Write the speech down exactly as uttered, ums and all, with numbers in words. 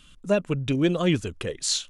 That would do in either case.